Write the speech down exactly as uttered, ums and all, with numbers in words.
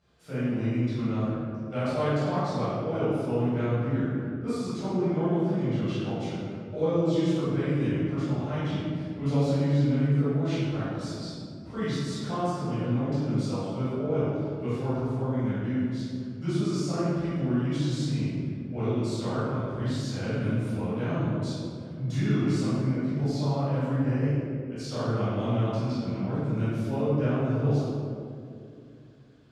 thing leading to another. That's why it talks about oil flowing down a beard. This is a totally normal thing in Jewish culture. Oil was used for bathing and personal hygiene. It was also used in many of their worship practices. Priests constantly anointed themselves with oil before performing their duties. This was a sign people were used to seeing. Oil would start on the priest's head and then flow downwards. Dew is something that people saw every day. It started on one mountain to the north and then flowed down the hills